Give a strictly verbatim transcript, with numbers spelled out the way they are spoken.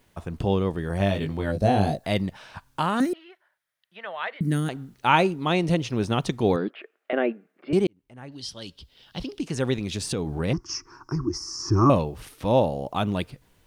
and pull it over your head and wear that. And I, you know, I did not, I, my intention was not to gorge, and I did it. And I was like, I think because everything is just so rich, I was so full on like